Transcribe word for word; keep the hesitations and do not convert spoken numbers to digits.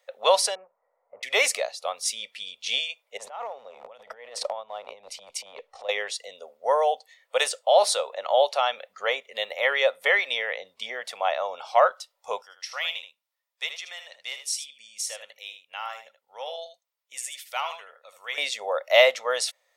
Wilson. And today's guest on C P G is not only one of the greatest online M T T players in the world, but is also an all-time great in an area very near and dear to my own heart, poker training. Benjamin Ben C B seven eight nine Roll is the founder of Raise Your Edge, where his